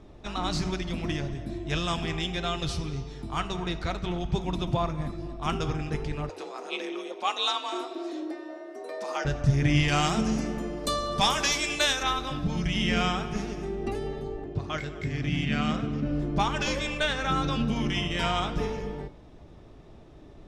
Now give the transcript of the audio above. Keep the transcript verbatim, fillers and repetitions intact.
ஆசீர்வதிக்க முடியாது. எல்லாமே நீங்க தான் சொல்லி ஆண்டவருடைய கருத்துல ஒப்பு கொடுத்து பாருங்க. ஆண்டவர் இன்றைக்கு நடத்துவார். அல்லேலூயா. பாடலாமா? பாட தெரியாது, பாடுகின்ற ராகம் புரியாது. பாட தெரியாது, பாடுகின்ற ராகம் புரியாது.